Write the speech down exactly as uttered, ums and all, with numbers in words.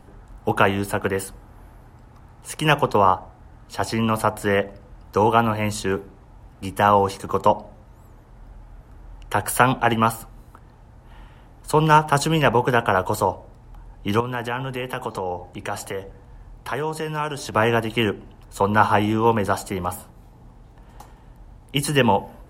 岡優作です。好きなことは写真の撮影、動画の編集、ギターを弾くこと。たくさんあります。そんな多趣味な僕だからこそ、いろんなジャンルで得たことを活かして多様性のある芝居ができる、そんな俳優を目指しています。いつでも